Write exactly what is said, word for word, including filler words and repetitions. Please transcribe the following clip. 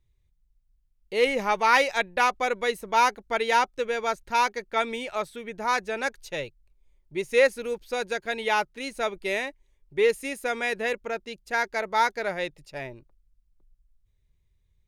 एहि हवाइ अड्डा पर बैसबाक पर्याप्त व्यवस्थाक कमी असुविधाजनक छैक, विशेष रूपसँ जखन यात्रीसभकेँ बेसी समय धरि प्रतीक्षा करबाक रहैत छनि।